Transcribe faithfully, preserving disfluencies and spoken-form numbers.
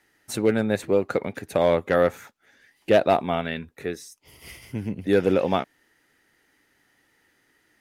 to winning this World Cup in Qatar, Gareth, get that man in, because the other little man